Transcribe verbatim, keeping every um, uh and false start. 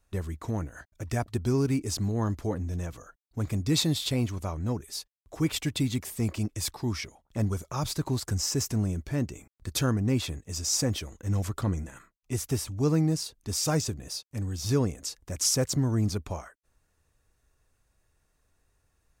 every corner, adaptability is more important than ever. When conditions change without notice, quick strategic thinking is crucial. And with obstacles consistently impending, determination is essential in overcoming them. It's this willingness, decisiveness, and resilience that sets Marines apart.